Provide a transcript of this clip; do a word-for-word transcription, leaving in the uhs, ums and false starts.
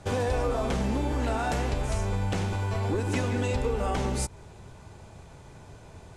Pale on moonlight with your maple arms.